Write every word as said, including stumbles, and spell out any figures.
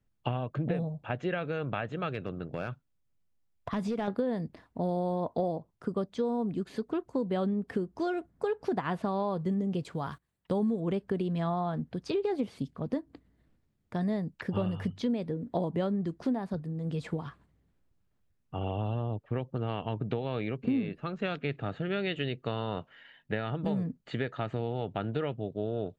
아, 근데 어, 바지락은 마지막에 넣는 거야? 바지락은, 어, 어, 그거 좀 육수 끓고 면, 그 끓, 끓고 나서 넣는 게 좋아. 너무 오래 끓이면 또 질겨질 수 있거든? 그러니까는 그거는 아, 그쯤에 넣, 어, 면 넣고 나서 넣는 게 좋아. 아, 그렇구나. 아, 그 너가 응, 이렇게 상세하게 다 설명해 주니까 내가 한번 응, 집에 가서 만들어 보고